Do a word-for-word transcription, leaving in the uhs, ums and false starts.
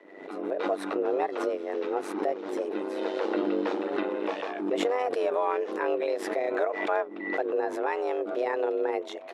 Выпуск номер девяносто девять. Начинает его английская группа под названием Piano Magic.